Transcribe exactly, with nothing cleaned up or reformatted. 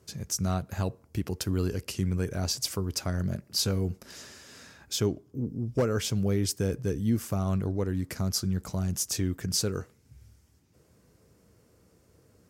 It's not helped people to really accumulate assets for retirement. So, so what are some ways that, that you found, or what are you counseling your clients to consider?